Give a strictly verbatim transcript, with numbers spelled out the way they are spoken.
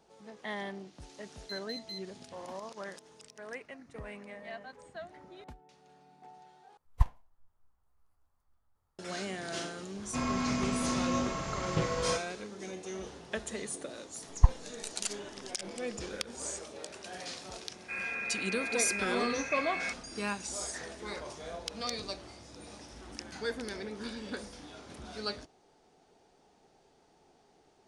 and it's really beautiful. We're really enjoying it. Yeah, that's so cute. Lambs, garlic bread, and we're gonna do a taste test. How do I do this? Do you eat it with a spoon? No, yes. Wait, no, you like. Wait for me, I'm eating garlic bread. You like.